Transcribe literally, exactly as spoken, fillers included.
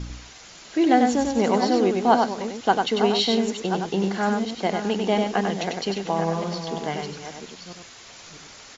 Freelancers may also report fluctuations in income that make them unattractive borrowers to lend.